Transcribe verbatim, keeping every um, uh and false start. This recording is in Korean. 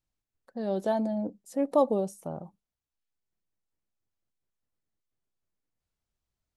그 여자는 슬퍼 보였어요.